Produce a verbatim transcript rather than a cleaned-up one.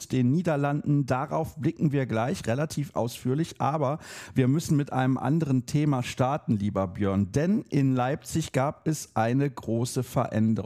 den Niederlanden. Darauf blicken wir gleich relativ ausführlich, aber wir müssen mit einem anderen Thema starten, lieber Björn, denn in Leipzig gab es eine große Veränderung.